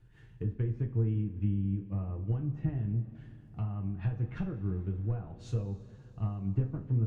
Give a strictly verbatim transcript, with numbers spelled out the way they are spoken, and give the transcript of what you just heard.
It's basically the uh, one ten um, has a cutter groove as well. So um, different from the